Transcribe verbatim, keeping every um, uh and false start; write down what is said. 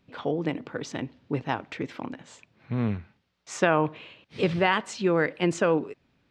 hold in a person without truthfulness. Hmm. So if that's your, and so